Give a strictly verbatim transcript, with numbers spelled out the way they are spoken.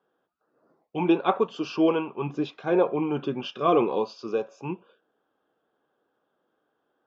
Um den Akku zu schonen und sich keiner unnötigen Strahlung auszusetzen